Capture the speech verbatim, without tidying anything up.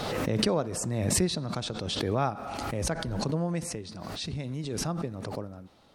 えー、今日はですね、聖書の箇所としては、えー、さっきの子どもメッセージの詩編にじゅうさん編のところなんです。